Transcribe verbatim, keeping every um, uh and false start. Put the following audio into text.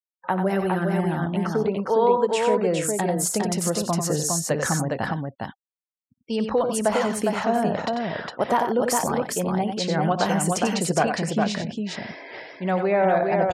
and where we are now, including all the triggers and instinctive responses that come with that. The importance of a healthy herd, what that looks like in nature, and what that has to teach us about cohesion. You know, we are at a